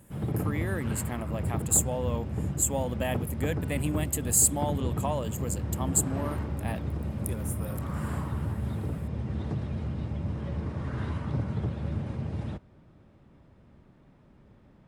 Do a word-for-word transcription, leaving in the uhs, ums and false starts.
career, and he's kind of like have to swallow swallow the bad with the good. But then he went to this small little college. Was it Thomas More at? Yeah, that's the.